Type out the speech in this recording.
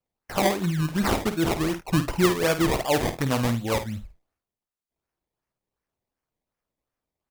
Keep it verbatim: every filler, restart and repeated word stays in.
in die Liste des Weltkulturerbes aufgenommen worden.